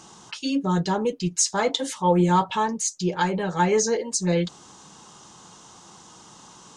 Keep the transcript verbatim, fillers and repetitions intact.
Ki war damit die zweite Frau Japans, die eine Reise ins Weltall